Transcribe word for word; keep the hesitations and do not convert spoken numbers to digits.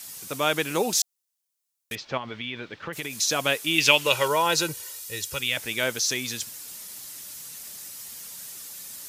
at the moment, and also this time of year that the cricketing summer is on the horizon. There's plenty happening overseas as